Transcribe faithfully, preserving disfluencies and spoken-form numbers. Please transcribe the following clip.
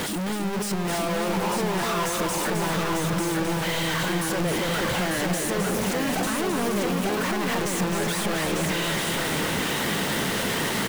need to know who the hospice provider will do um, so that you're prepared. So Deb, I know that you kind of have a similar story.